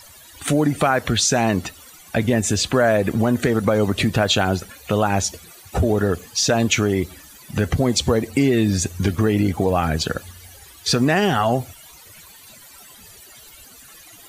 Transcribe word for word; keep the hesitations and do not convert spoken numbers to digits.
forty-five percent against the spread when favored by over two touchdowns the last quarter century. The point spread is the great equalizer. So now